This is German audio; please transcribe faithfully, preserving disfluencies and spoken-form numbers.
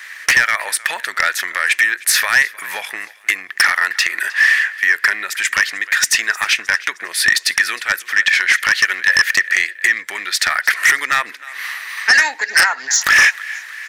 Rückkehrer aus Portugal zum Beispiel zwei Wochen in Quarantäne. Wir können das besprechen mit Christine Aschenberg-Ducknuss. Sie ist die gesundheitspolitische Sprecherin der F D P im Bundestag. Schönen guten Abend. Hallo, guten Abend.